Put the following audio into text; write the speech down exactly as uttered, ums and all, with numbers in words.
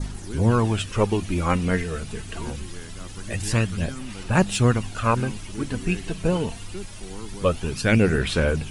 Laura was troubled beyond measure at their tone, and said that that sort of comment would defeat the bill. But the senator said,